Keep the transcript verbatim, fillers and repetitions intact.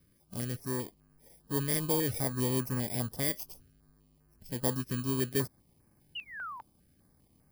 And if you remember, you have the original untouched. So what you can do with this